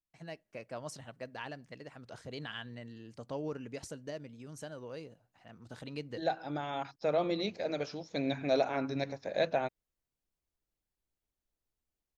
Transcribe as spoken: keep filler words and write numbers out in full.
احنا ك- كمصر، احنا بجد عالم ثالث، احنا متاخرين عن التطور اللي بيحصل ده مليون سنه ضوئيه، احنا متاخرين جدا. لا، مع احترامي ليك، انا بشوف ان احنا لا عندنا كفاءات.